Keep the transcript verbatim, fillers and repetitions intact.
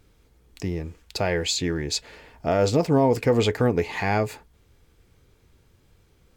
the entire series. Uh, there's nothing wrong with the covers I currently have.